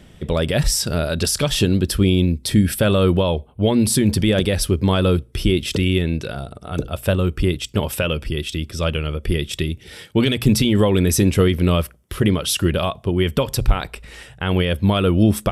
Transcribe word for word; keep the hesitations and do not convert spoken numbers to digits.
I guess, uh, a discussion between two fellow, well, one soon to be, I guess, with Milo PhD and uh, a fellow PhD, not a fellow PhD, because I don't have a PhD. We're going to continue rolling this intro, even though I've pretty much screwed it up. But we have Doctor Pack and we have Milo Wolf back